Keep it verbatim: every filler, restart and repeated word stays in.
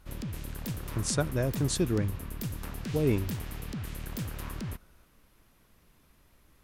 and sat there considering, weighing.